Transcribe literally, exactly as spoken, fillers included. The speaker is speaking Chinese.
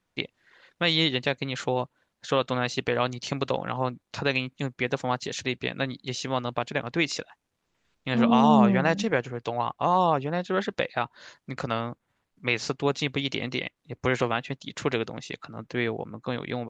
点。万一人家跟你说说了东南西北，然后你听不懂，然后他再给你用别的方法解释了一遍，那你也希望能把这两个对起来。应该说哦，原来嗯，这边就是东啊，哦，原来这边是北啊。你可能每次多进步一点点，也不是说完全抵触这个东西，可能对我们更有用吧。